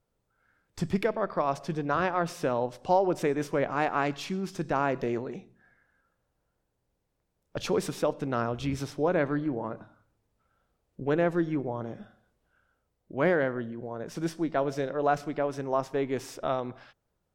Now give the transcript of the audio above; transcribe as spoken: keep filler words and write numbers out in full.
To pick up our cross, to deny ourselves, Paul would say this way, I, I choose to die daily. A choice of self-denial. Jesus, whatever you want, whenever you want it, wherever you want it. So this week I was in, or last week I was in Las Vegas um,